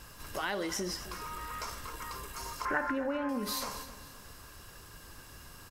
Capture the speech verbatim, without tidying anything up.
Bye, Lises. Clap your wings.